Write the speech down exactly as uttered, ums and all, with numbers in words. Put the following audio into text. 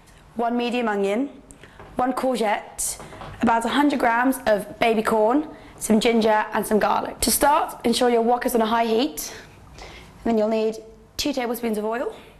one medium onion, one courgette, about one hundred grams of baby corn, some ginger and some garlic. To start, ensure your wok is on a high heat. And then you'll need two tablespoons of oil,